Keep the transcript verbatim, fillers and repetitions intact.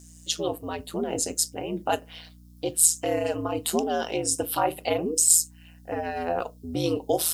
of my tuna is explained, but it's uh, my tuna is the five M's, uh, being off